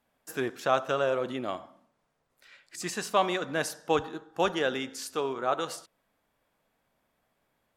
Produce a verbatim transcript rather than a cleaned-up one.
Přátelé, rodina, chci se s vámi dnes podělit s tou radostí,